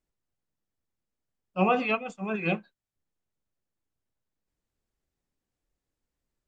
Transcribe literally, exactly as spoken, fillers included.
समझ गया, मैं समझ गया।